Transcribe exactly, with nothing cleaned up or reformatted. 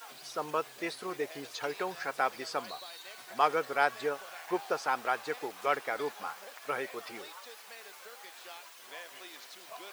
सम्बत तेस्रोदेखि छैटौं शताब्दीसम्म मगध राज्य गुप्त साम्राज्यको गढका रूपमा रहेको थियो।